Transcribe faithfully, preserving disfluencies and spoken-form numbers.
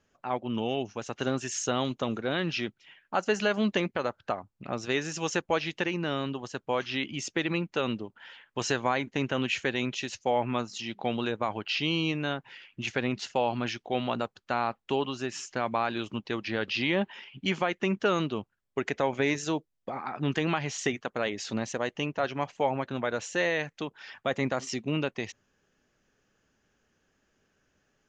algo novo, essa transição tão grande, às vezes leva um tempo para adaptar. Às vezes você pode ir treinando, você pode ir experimentando. Você vai tentando diferentes formas de como levar a rotina, diferentes formas de como adaptar todos esses trabalhos no teu dia a dia e vai tentando, porque talvez o a- não tem uma receita para isso, né? Você vai tentar de uma forma que não vai dar certo, vai tentar a segunda,